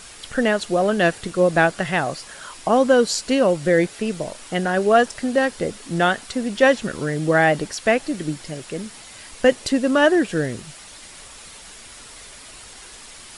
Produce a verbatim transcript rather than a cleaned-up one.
It's pronounced well enough to go about the house, although still very feeble, and I was conducted, not to the judgment room where I had expected to be taken, but to the mother's room.